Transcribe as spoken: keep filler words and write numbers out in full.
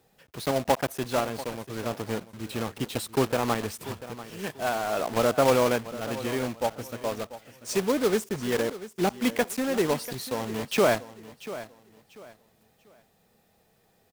possiamo un po' cazzeggiare, insomma, così tanto che dici no, chi ci ascolterà mai d'estate. Eh, no, in realtà volevo alleggerire un po' questa cosa. Se voi doveste dire l'applicazione dei vostri sogni, cioè